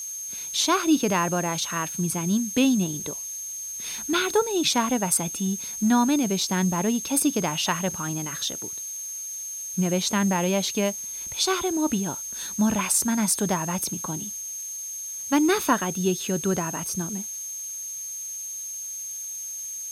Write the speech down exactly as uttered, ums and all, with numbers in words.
شهری که درباره‌اش حرف میزنیم بین این دو. مردم این شهر وسطی نامه نوشتن برای کسی که در شهر پایین نقشه بود. نوشتن برایش که به شهر ما بیا، ما رسما از تو دعوت میکنیم. و نه فقط یک یا دو دعوتنامه.